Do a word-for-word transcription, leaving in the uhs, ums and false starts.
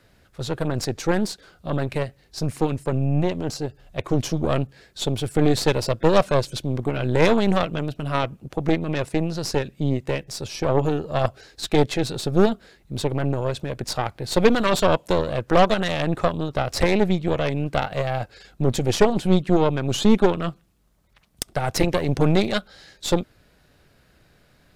For så kan man se trends, og man kan sådan få en fornemmelse af kulturen, som selvfølgelig sætter sig bedre fast, hvis man begynder at lave indhold, men hvis man har problemer med at finde sig selv i dans og sjovhed og sketches osv., så kan man nøjes med at betragte. Så vil man også opdage, at bloggerne er ankommet, der er talevideoer derinde, der er motivationsvideoer med musik under, der er ting, der imponerer, som